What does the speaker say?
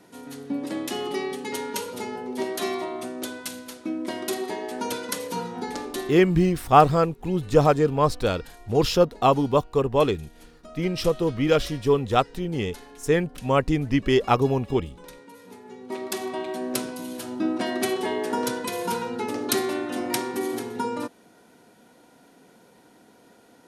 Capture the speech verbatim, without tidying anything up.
MV Farhan cruise জাহাজের master মোরশাদ Abu Bakkar বলেন, তিনশত বিরাশি জন যাত্রী নিয়ে সেন্ট মার্টিন দ্বীপে আগমন করি।